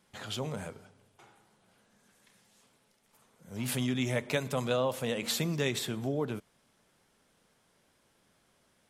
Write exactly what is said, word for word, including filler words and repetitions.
gezongen hebben. Wie van jullie herkent dan wel van ja, ik zing deze woorden